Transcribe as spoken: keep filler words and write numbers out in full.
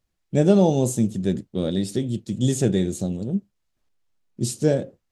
Neden olmasın ki dedik böyle. İşte gittik, lisedeydi sanırım. İşte